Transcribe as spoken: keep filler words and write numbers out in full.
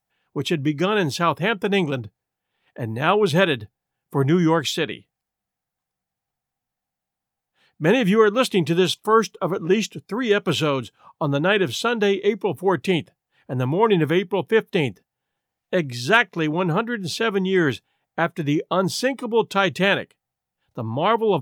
which had begun in Southampton, England, and now was headed for New York City. Many of you are listening to this first of at least three episodes on the night of Sunday, April fourteenth, and the morning of April fifteenth, exactly one hundred seven years after the unsinkable Titanic, the marvel of